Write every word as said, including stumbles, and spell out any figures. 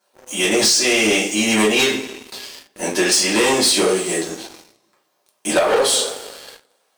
Y en ese ir y venir entre el silencio y, el, y la voz,